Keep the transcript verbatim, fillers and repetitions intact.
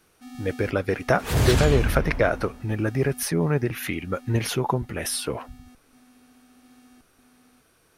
né per la verità deve aver faticato nella direzione del film nel suo complesso.